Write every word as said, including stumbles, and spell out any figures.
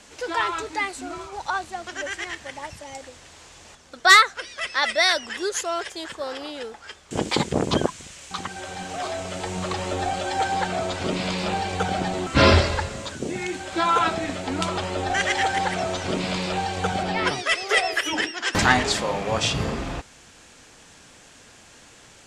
Tutaj, tutaj sont others for that side. Papa, I beg, do something for me. Thanks for watching.